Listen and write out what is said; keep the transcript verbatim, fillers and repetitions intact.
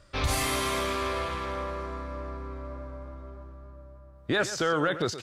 Yes, sir, Reckless.